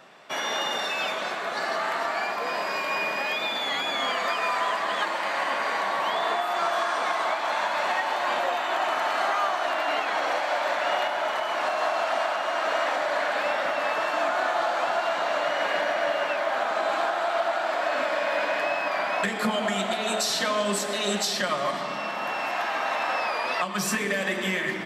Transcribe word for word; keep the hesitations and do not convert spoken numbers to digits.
They call me H Show's H Show. I'ma say that again.